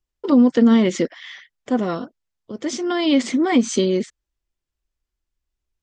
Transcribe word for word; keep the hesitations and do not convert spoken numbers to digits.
と思ってないですよ。ただ、私の家狭いし、